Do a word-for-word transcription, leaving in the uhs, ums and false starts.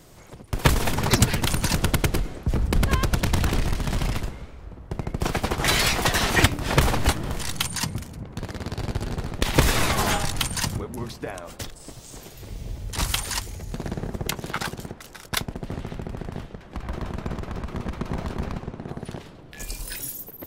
Whitworth's down.